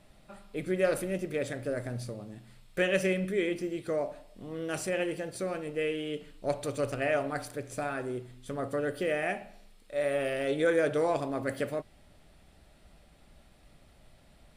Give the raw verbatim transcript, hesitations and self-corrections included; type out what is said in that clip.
e quindi alla fine ti piace anche la canzone. Per esempio io ti dico una serie di canzoni dei otto otto tre o Max Pezzali, insomma quello che è, eh, io li adoro, ma perché proprio